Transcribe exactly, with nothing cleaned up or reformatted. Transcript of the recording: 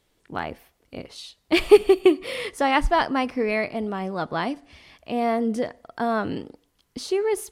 life-ish. So I asked about my career and my love life, and um, she res-